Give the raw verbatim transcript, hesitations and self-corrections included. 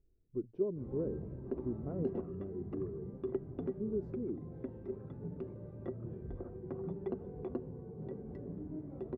But John Bray, who married Mary Beering, who was he?